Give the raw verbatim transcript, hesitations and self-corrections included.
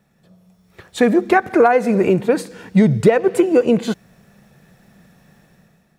So if you're capitalizing the interest, you're debiting your interest